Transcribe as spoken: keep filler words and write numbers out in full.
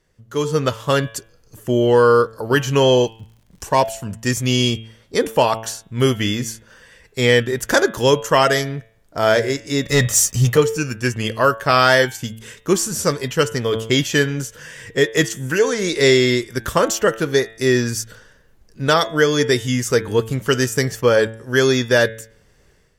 goes on the hunt for original props from Disney and Fox movies, and it's kind of globetrotting. Uh, it, it, it's he goes through the Disney archives. He goes to some interesting locations. It, it's really a the construct of it is not really that he's like looking for these things, but really that